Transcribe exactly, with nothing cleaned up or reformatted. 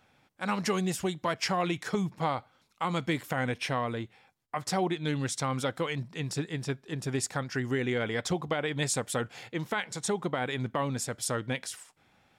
And I'm joined this week by Charlie Cooper. I'm a big fan of Charlie. I've told it numerous times. I got in, into into into this country really early. I talk about it in this episode. In fact, I talk about it in the bonus episode next